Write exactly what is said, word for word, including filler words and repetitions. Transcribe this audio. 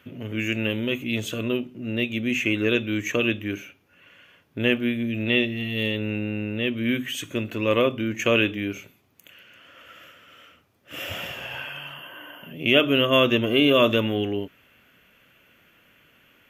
Hüzünlenmek insanı ne gibi şeylere düçar ediyor? Ne büyük, ne, ne büyük sıkıntılara düçar ediyor. Ya beni Adem'e, ey Adem oğlu,